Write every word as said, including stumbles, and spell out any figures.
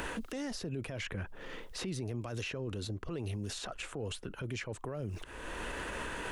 "There," said Lukashka, seizing him by the shoulders and pulling him with such force that Ergushov groaned.